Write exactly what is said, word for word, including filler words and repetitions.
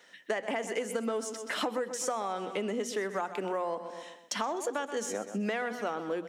that has is the most covered song in the history of rock and roll. Tell us about this yeah. marathon, Luke.